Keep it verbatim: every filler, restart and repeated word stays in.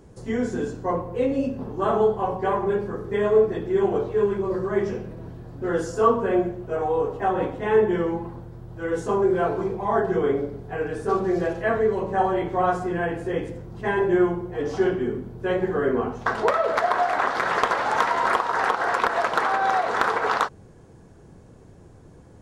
excuses from any level of government for failing to deal with illegal immigration. There is something that locality can do, there is something that we are doing, and it is something that every locality across the United States can do and should do. Thank you very much.